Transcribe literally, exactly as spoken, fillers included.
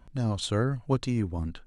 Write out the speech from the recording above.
Now, sir, what do you want?